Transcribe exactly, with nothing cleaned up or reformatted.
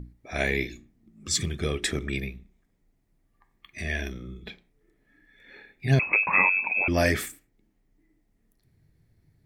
I was going to go to a meeting, and, you know, life